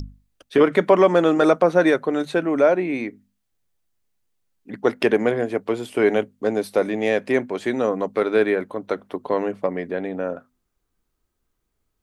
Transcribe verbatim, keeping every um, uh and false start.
Sí, porque por lo menos me la pasaría con el celular y, y cualquier emergencia, pues estoy en el, en esta línea de tiempo, si no, no perdería el contacto con mi familia ni nada.